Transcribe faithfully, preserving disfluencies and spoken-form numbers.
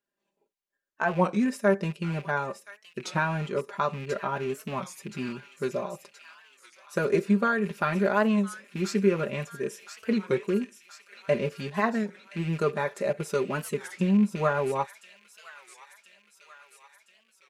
I want you to start thinking about the challenge or problem your audience wants to be resolved. So if you've already defined your audience, you should be able to answer this pretty quickly. And if you haven't, you can go back to episode one sixteen where I walked